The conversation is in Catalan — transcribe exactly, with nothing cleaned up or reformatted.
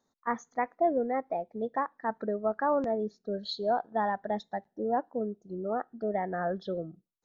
Es tracta d'una tècnica que provoca una distorsió de la perspectiva contínua durant el zoom.